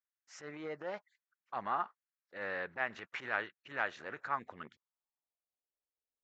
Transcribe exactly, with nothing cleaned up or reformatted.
seviyede ama, eee, bence plaj plajları Cancun'un